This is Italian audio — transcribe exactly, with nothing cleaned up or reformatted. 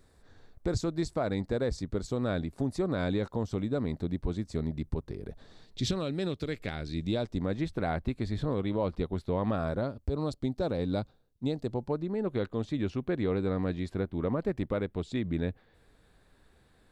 per soddisfare interessi personali funzionali al consolidamento di posizioni di potere. Ci sono almeno tre casi di alti magistrati che si sono rivolti a questo Amara per una spintarella niente po' di meno che al Consiglio Superiore della Magistratura. Ma a te ti pare possibile?